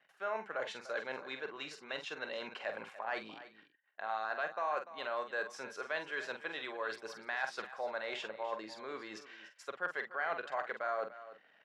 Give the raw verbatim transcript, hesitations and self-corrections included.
film production segment, we've at least mentioned the name Kevin Feige. Uh, and I thought, you know, that since Avengers Infinity War is this massive culmination of all these movies, it's the perfect ground to talk about